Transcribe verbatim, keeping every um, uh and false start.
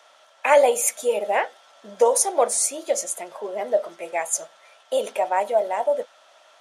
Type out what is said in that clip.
A la izquierda, dos amorcillos están jugando con Pegaso, el caballo alado de